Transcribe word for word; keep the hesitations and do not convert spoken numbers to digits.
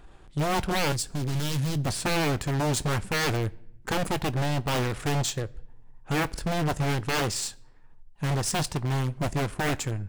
You it was who, when I had the sorrow to lose my father, comforted me by your friendship, helped me with your advice, and assisted me with your fortune.